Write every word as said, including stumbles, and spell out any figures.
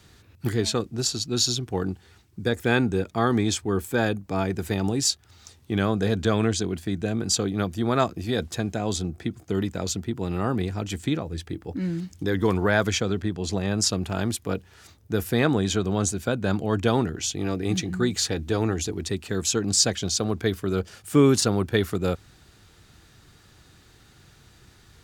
Okay, so this is this is important. Back then, the armies were fed by the families. You know, they had donors that would feed them. And so, you know, if you went out, if you had ten thousand people, thirty thousand people in an army, how'd you feed all these people? Mm. They would go and ravish other people's lands sometimes, but the families are the ones that fed them, or donors. You know, the ancient mm-hmm. Greeks had donors that would take care of certain sections. Some would pay for the food, some would pay for the